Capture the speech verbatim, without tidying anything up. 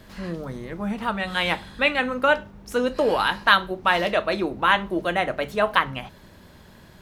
โอ้ยกูให้ทำยังไงอ่ะไม่งั้นมึงก็ซื้อตั๋วตามกูไปแล้วเดี๋ยวไปอยู่บ้านกูก็ได้เดี๋ยวไปเที่ยวกันไง